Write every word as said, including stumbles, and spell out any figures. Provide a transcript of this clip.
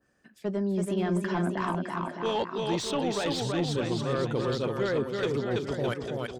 for the museum, for the museum comes out. Well, the civil rights movement in America was a very pivotal point.